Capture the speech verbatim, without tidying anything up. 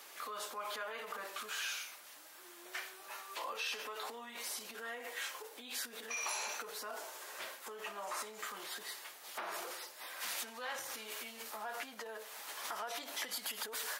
qui correspond à carré, donc la touche, oh, je sais pas trop, X, Y, X ou Y, comme ça. Faudrait que je me renseigne pour les trucs. Donc voilà, c'était une rapide, un rapide petit tuto.